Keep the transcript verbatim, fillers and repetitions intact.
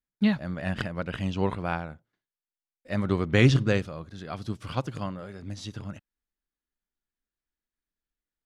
Ja. En, en waar er geen zorgen waren. En waardoor we bezig bleven ook. Dus af en toe vergat ik gewoon, dat mensen zitten gewoon echt